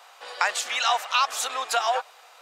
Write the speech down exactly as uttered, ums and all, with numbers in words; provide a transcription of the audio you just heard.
Ein Spiel auf absolute Augen.